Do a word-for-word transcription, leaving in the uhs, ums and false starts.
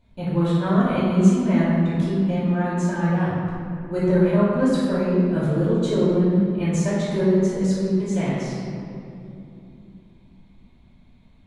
It was not an easy matter to keep them right side up, with their helpless freight of little children and such goods as we possessed.